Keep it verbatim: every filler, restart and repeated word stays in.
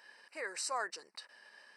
Here, Sergeant.